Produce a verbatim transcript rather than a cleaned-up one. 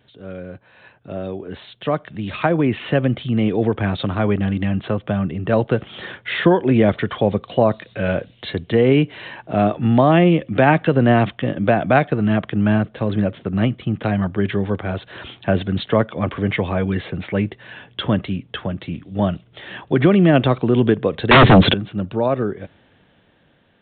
Uh, uh, struck the Highway seventeen A overpass on Highway ninety-nine southbound in Delta shortly after twelve o'clock uh, today. Uh, my back of the napkin, back, back of the napkin math tells me that's the nineteenth time a bridge or overpass has been struck on provincial highways since late twenty twenty-one. Well, joining me now to talk a little bit about today's incidents and the broader